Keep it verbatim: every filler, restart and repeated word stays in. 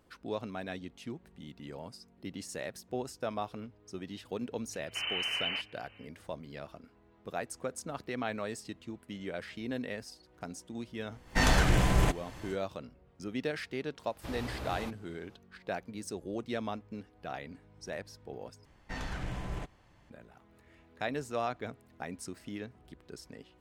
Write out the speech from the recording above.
Spuren meiner YouTube-Videos, die dich selbstbewusster machen, sowie dich rund um Selbstbewusstsein stärken informieren. Bereits kurz nachdem ein neues YouTube-Video erschienen ist, kannst du hier hören. So wie der stete Tropfen den Stein höhlt, stärken diese Rohdiamanten dein Selbstbewusstsein. Keine Sorge, ein zu viel gibt es nicht.